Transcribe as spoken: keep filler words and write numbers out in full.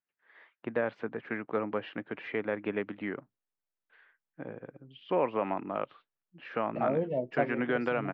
Giderse de çocukların başına kötü şeyler gelebiliyor. Ee, zor zamanlar şu an Ya hani öyle tabii çocuğunu mesela gönderemez.